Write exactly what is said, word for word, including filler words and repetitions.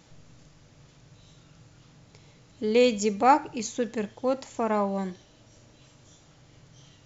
леди баг и супер кот фараон